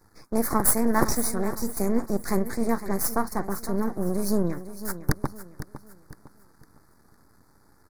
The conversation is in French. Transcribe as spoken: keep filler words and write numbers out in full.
Les Français marchent sur l'Aquitaine et prennent plusieurs places fortes appartenant aux Lusignan.